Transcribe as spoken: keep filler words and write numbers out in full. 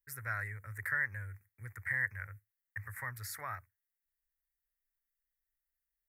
the value of the current node with the parent node and performs a swap